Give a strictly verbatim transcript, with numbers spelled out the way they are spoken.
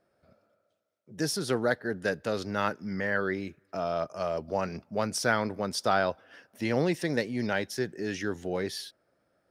this is a record that does not marry uh, uh, one one sound, one style. The only thing that unites it is your voice.